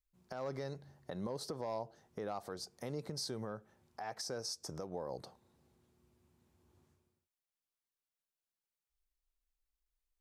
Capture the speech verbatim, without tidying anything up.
elegant, and most of all, it offers any consumer access to the world.